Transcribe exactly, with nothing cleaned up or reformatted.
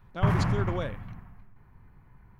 Now it is cleared away.